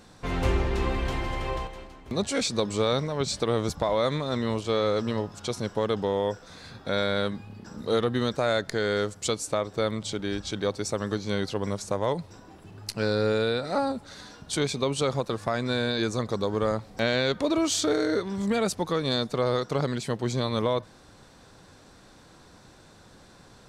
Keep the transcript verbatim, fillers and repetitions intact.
No czuję się dobrze, nawet się trochę wyspałem, mimo że mimo wczesnej pory, bo e, robimy tak jak przed startem, czyli, czyli o tej samej godzinie jutro będę wstawał. E, a czuję się dobrze, hotel fajny, jedzonko dobre. E, podróż e, w miarę spokojnie, Tro, trochę mieliśmy opóźniony lot.